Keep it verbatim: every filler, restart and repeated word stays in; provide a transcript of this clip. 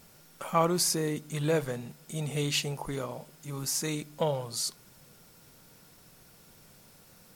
How to say eleven in Haitian Creole? You will say onze.